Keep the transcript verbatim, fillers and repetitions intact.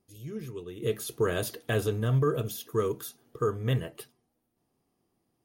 It is usually expressed as a number of strokes per minute.